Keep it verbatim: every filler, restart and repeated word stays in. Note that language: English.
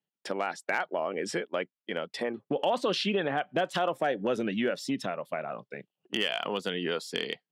to last that long, is it? Like, you know, ten. Well, also, she didn't have that title fight wasn't a U F C title fight, I don't think. Yeah, it wasn't a U F C.